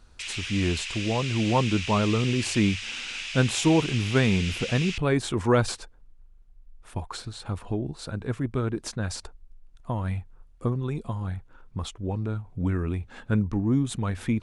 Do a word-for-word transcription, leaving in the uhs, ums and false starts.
of years to one who wandered by a lonely sea and sought in vain for any place of rest. Foxes have holes, and every bird its nest. I, only I, must wander wearily, and bruise my feet